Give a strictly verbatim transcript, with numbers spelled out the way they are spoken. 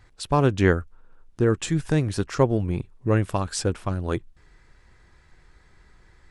Spotted Deer, there are two things that trouble me, Running Fox said finally.